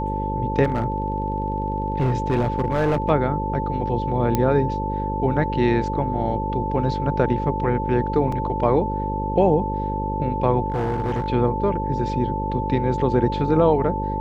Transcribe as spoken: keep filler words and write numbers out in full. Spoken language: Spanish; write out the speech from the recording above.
mi tema. Este, la forma de la paga, hay como dos modalidades. Una que es como tú pones una tarifa por el proyecto único pago o un pago por derechos de autor, es decir, tú tienes los derechos de la obra